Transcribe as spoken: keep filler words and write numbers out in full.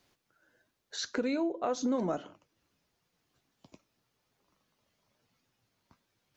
Skriuw as nûmer.